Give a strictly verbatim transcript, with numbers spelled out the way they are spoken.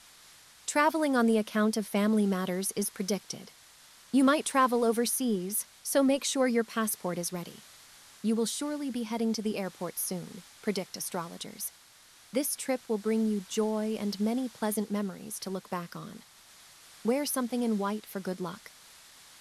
Traveling on the account of family matters is predicted. You might travel overseas, so make sure your passport is ready. You will surely be heading to the airport soon, predict astrologers. This trip will bring you joy and many pleasant memories to look back on. Wear something in white for good luck.